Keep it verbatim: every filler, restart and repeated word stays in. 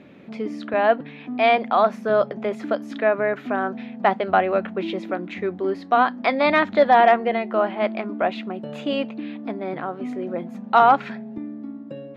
to scrub, and also this foot scrubber from Bath and Body Works, which is from True Blue Spot. And then after that, I'm gonna go ahead and brush my teeth and then obviously rinse off.